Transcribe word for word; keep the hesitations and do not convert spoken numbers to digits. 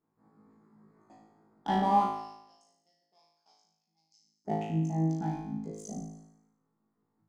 I'm off. Seconds and time and distance.